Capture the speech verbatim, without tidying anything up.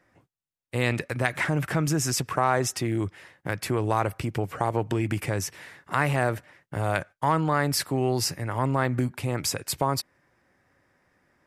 And that kind of comes as a surprise to uh, to a lot of people, probably because I have uh, online schools and online boot camps that sponsor